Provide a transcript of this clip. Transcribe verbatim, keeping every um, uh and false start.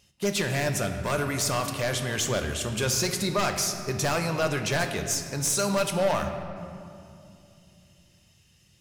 Get your hands on buttery soft cashmere sweaters from just sixty bucks, Italian leather jackets, and so much more.